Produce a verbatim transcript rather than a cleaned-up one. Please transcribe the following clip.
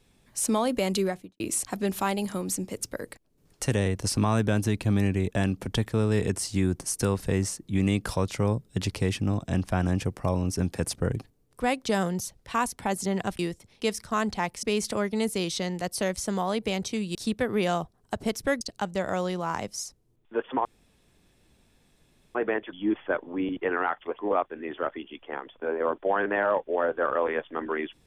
Somali Bantu refugees have been finding homes in Pittsburgh. Today, the Somali Bantu community, and particularly its youth, still face unique cultural, educational, and financial problems in Pittsburgh. Greg Jones, past president of Youth, gives context-based organization that serves Somali Bantu youth Keep It Real, a Pittsburgh of their early lives. The Somali Bantu youth that we interact with grew up in these refugee camps. They were born there, or their earliest memories